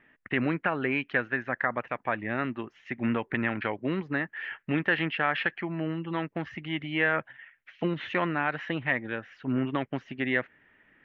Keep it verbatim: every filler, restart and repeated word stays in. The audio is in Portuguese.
Tem muita lei que às vezes acaba atrapalhando, segundo a opinião de alguns, né? Muita gente acha que o mundo não conseguiria funcionar sem regras. O mundo não conseguiria